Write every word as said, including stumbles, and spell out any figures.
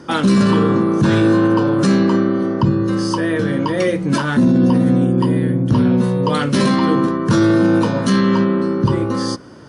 One, two, three, four, six, seven, eight, nine, ten, eleven, twelve, one, two.